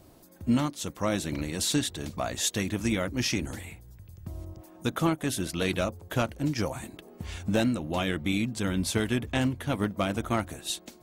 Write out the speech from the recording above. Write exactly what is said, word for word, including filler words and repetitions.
not surprisingly assisted by state-of-the-art machinery. The carcass is laid up, cut and joined. Then the wire beads are inserted and covered by the carcass.